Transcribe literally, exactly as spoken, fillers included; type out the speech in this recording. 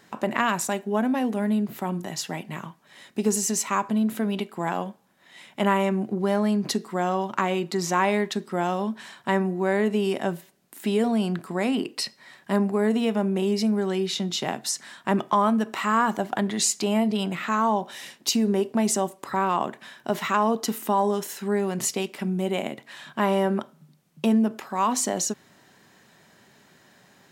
up and ask, like, what am I learning from this right now? Because this is happening for me to grow, and I am willing to grow. I desire to grow. I'm worthy of feeling great. I'm worthy of amazing relationships. I'm on the path of understanding how to make myself proud, of how to follow through and stay committed. I am in the process of